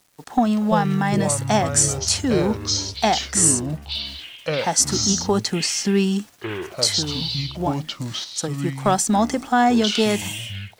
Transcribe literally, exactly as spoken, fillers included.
zero point one minus x, two x has to equal to three, two, one. So if you cross multiply, you'll get